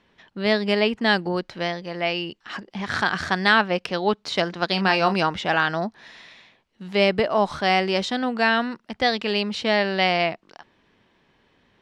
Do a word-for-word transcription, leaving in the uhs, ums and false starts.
והרגלי התנהגות והרגלי הכנה והיכרות של דברים מהיום יום שלנו. ובאוכל יש לנו גם את הרגלים של